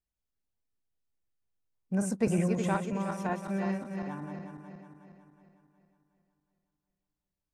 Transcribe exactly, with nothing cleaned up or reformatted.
Nasıl peki, yumuşak mı, sert mi? Yani